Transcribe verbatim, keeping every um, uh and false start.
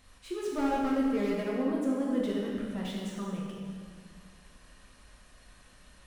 She was brought up on the theory that a woman's only legitimate profession is homemaking.